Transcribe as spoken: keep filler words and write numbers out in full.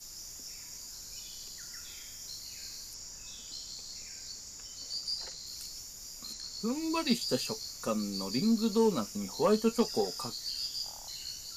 ふんわりした食感のリングドーナツにホワイトチョコをか